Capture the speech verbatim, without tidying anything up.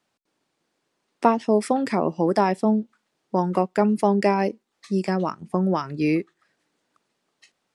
八號風球好大風，旺角金芳街依家橫風橫雨